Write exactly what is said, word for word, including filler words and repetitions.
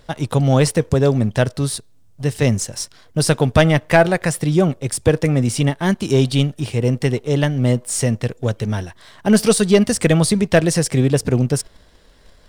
y cómo este puede aumentar tus defensas. Nos acompaña Carla Castrillón, experta en medicina anti-aging y gerente de Elan Med Center Guatemala. A nuestros oyentes queremos invitarles a escribir las preguntas